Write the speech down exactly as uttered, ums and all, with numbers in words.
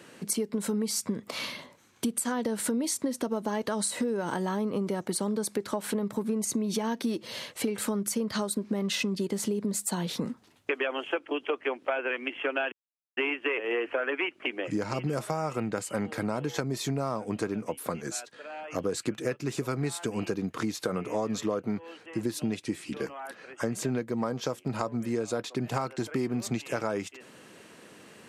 Vermissten. Die Zahl der Vermissten ist aber weitaus höher. Allein in der besonders betroffenen Provinz Miyagi fehlt von zehntausend Menschen jedes Lebenszeichen. Wir haben erfahren, dass ein kanadischer Missionar unter den Opfern ist. Aber es gibt etliche Vermisste unter den Priestern und Ordensleuten. Wir wissen nicht, wie viele. Einzelne Gemeinschaften haben wir seit dem Tag des Bebens nicht erreicht.